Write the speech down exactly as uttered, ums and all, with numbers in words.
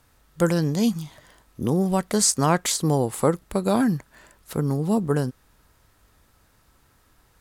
Blønding. Nå var det snart småfolk på garden, for nå var blønd.